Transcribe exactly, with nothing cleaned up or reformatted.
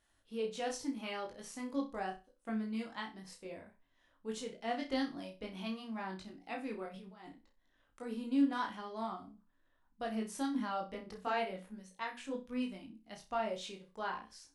He had just inhaled a single breath from a new atmosphere, which had evidently been hanging round him everywhere he went, for he knew not how long, but had somehow been divided from his actual breathing as by a sheet of glass.